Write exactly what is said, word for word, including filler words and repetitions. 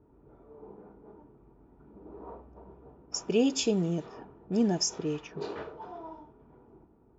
Встречи нет, ни навстречу.